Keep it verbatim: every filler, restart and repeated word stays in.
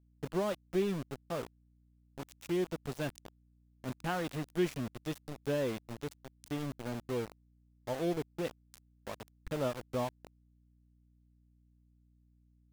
The bright beams of hope which cheered the possessor and carried his vision to distant days and distant scenes of enjoyment are all eclipsed by the pillar of darkness.